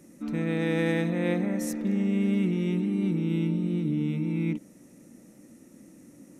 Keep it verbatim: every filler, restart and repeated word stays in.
Te Spirit.